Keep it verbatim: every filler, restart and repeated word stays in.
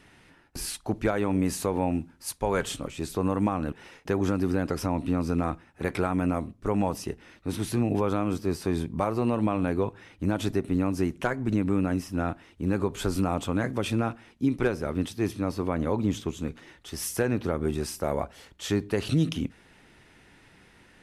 skupiają miejscową społeczność. Jest to normalne. Te urzędy wydają tak samo pieniądze na reklamę, na promocję. W związku z tym uważamy, że to jest coś bardzo normalnego. Inaczej te pieniądze i tak by nie były na nic na innego przeznaczone, jak właśnie na imprezę. A więc czy to jest finansowanie ognisk sztucznych, czy sceny, która będzie stała, czy techniki.